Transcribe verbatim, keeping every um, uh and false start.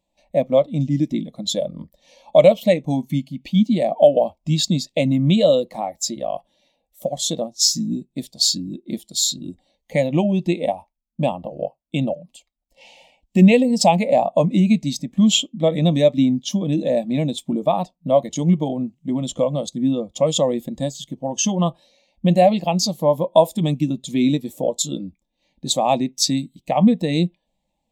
er blot en lille del af koncernen. Og et opslag på Wikipedia over Disneys animerede karakterer fortsætter side efter side efter side. Kataloget det er med andre ord enormt. Den nærliggende tanke er, om ikke Disney Plus blot ender med at blive en tur ned af mindernes boulevard, nok af Junglebogen, Løvernes Konge og Snehvide og Toy Story, fantastiske produktioner, men der er vel grænser for, hvor ofte man gider dvæle ved fortiden. Det svarer lidt til i gamle dage,